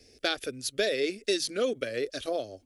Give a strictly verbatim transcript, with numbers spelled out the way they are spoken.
Baffin's Bay is no bay at all.